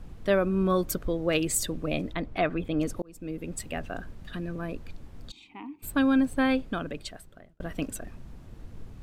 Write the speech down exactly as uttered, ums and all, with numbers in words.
there are multiple ways to win, and everything is always moving together. Kind of like chess, I want to say. Not a big chess player, but I think so.